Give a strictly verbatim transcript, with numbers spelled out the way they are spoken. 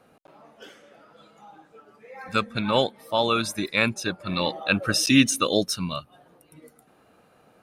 The penult follows the antepenult and precedes the ultima.